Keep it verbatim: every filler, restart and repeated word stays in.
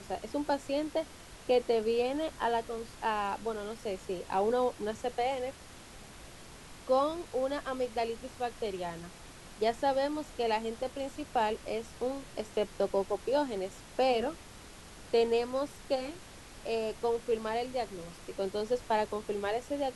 sea, es un paciente que te viene a la, a, bueno, no sé si, a una, una C P N con una amigdalitis bacteriana. Ya sabemos que el agente principal es un Streptococcus pyogenes, pero tenemos que eh, confirmar el diagnóstico. Entonces, para confirmar ese diagnóstico,